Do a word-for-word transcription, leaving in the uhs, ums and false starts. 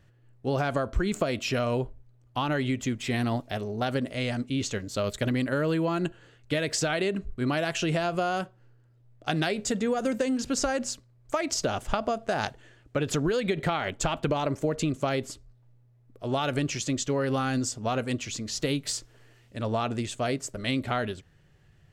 We'll have our pre-fight show on our YouTube channel at eleven A M Eastern. So it's going to be an early one. Get excited. We might actually have a, a night to do other things besides fight stuff. How about that? But it's a really good card. Top to bottom, fourteen fights. A lot of interesting storylines, a lot of interesting stakes in a lot of these fights. The main card is